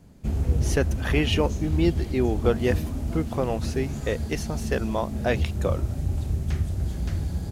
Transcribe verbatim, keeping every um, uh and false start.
Cette région humide et au relief peu prononcé est essentiellement agricole.